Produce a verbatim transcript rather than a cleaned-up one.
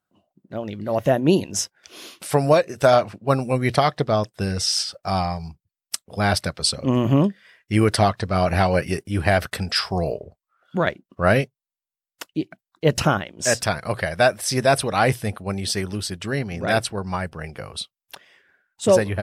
I don't even know what that means. From what the, when when we talked about this um, last episode, mm-hmm. you had talked about how it, you have control, right? Right. At times. At time. Okay. That see, that's what I think when you say lucid dreaming. Right. That's where my brain goes. So that you have